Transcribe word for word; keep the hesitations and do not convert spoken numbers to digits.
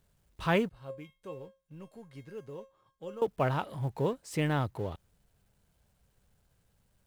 Five ᱦᱟᱹᱵᱤᱡ ᱛᱚ ᱱᱩᱠᱩ ᱜᱤᱫᱽᱨᱟᱹ ᱫᱚ ᱚᱞᱚᱜ ᱯᱟᱲᱦᱟᱜ ᱦᱚᱸᱠᱚ ᱥᱮᱬᱟ ᱟᱠᱚᱣᱟ ᱾